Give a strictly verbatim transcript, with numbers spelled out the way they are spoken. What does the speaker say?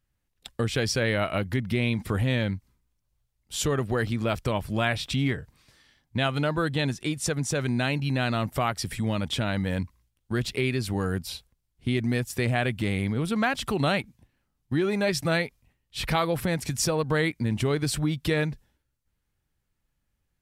or should I say a, a good game for him, sort of where he left off last year. Now, the number again is eight seven seven, nine nine on Fox if you want to chime in. Rich ate his words. He admits they had a game. It was a magical night. Really nice night. Chicago fans could celebrate and enjoy this weekend.